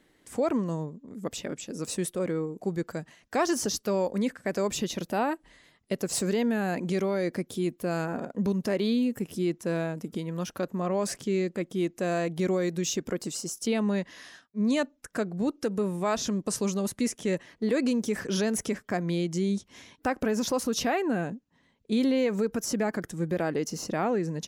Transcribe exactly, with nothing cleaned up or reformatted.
форм, ну, вообще, вообще за всю историю кубика, кажется, что у них какая-то общая черта. Это все время герои какие-то бунтари, какие-то такие немножко отморозки, какие-то герои, идущие против системы. Нет как будто бы в вашем послужном списке легеньких женских комедий. Так произошло случайно? Или вы под себя как-то выбирали эти сериалы изначально?